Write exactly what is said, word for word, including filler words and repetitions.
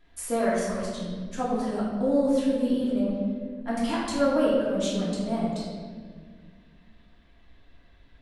Sarah's question troubled her all through the evening and kept her awake when she went to bed.